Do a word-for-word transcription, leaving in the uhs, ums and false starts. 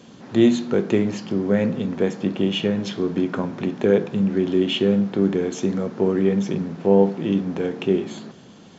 This pertains to when investigations will be completed in relation to the Singaporeans involved in the case.